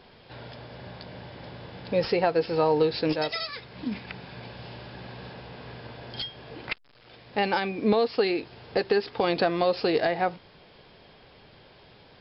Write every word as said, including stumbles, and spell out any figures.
You see how this is all loosened up. And I'm mostly, at this point, I'm mostly, I have